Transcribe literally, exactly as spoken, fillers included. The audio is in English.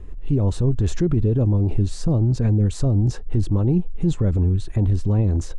He also distributed among his sons and their sons his money, his revenues, and his lands.